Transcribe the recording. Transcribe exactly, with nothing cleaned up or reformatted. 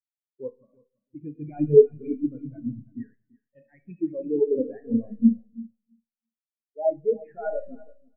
forefront because the guy knows way too much about music theory. And I think there's a little bit of that going on. Well, I did try to